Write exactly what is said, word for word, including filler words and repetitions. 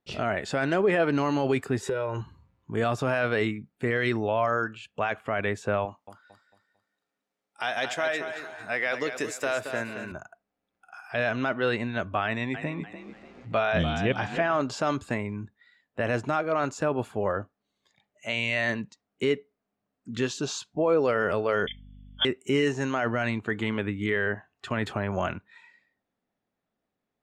All right. So I know we have a normal weekly sale. We also have a very large Black Friday sale. I, I tried, I, tried, like I looked I at stuff, stuff and I, I'm not really ending up buying anything, but yep. I found something that has not gone on sale before, and it, just a spoiler alert, it is in my running for Game of the Year twenty twenty-one.